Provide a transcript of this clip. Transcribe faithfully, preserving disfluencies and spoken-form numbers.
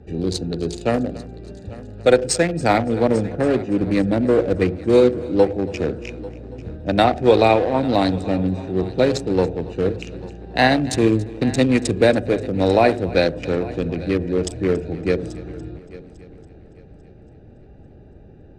You listen to this sermon. But at the same time, we want to encourage you to be a member of a good local church, and not to allow online sermons to replace the local church, and to continue to benefit from the life of that church and to give your spiritual gifts.